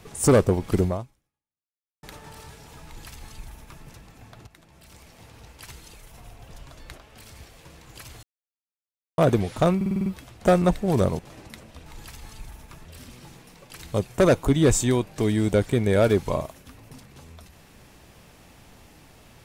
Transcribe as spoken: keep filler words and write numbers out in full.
空飛ぶ車。まあでも簡単な方なの。まあ、ただクリアしようというだけであれば、